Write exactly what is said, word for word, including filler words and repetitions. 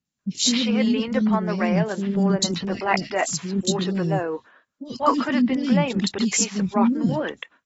If she had leaned upon the rail and fallen into the black depths of water below, what could have been blamed but a piece of rotten wood?